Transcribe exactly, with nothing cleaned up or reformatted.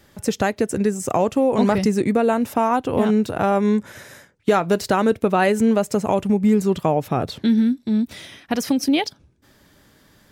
Sie steigt jetzt in dieses Auto und okay. macht diese Überlandfahrt ja. und ähm, ja, wird damit beweisen, was das Automobil so drauf hat. Mhm, mh. Hat das funktioniert?